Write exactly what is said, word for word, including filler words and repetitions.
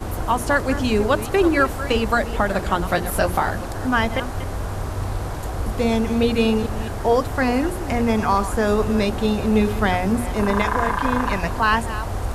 I'll start with you. What's been your favorite part of the conference so far? My favorite has been meeting old friends and then also making new friends in the networking, in the class.